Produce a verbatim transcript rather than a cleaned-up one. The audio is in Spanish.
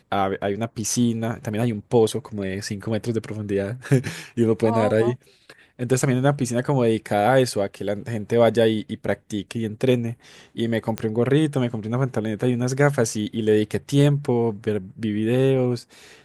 hab- hay una piscina, también hay un pozo como de cinco metros de profundidad y uno puede nadar ahí. Oh, Entonces también hay una piscina como dedicada a eso, a que la gente vaya y, y practique y entrene. Y me compré un gorrito, me compré una pantaloneta y unas gafas y, y le dediqué tiempo, ver, vi videos